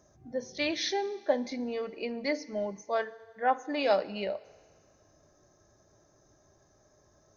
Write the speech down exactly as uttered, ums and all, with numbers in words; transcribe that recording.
The station continued in this mode for roughly a year.